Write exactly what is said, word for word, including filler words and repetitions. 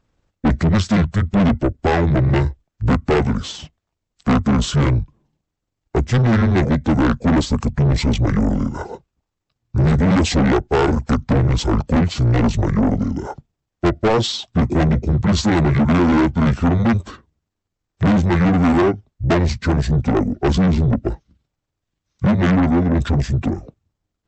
Obtuviste el tipo de papá o mamá, de padres, que te decían, aquí no hay una gota de alcohol hasta que tú no seas mayor de edad. Ni voy a solapar que tomes alcohol si no eres mayor de edad. Papás que cuando cumpliste la mayoría de edad te dijeron, vente, tú eres mayor de edad, vamos a echarnos un trago. Así es un papá. Yo mayor de edad, vamos a echarnos un trago.